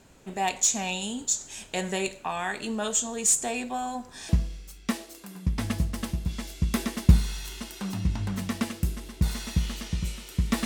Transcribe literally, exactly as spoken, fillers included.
back changed and they are emotionally stable.